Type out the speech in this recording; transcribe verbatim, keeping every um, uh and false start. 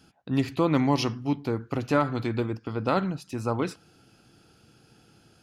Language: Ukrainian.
Ніхто не може бути притягнутий до відповідальності за висловлення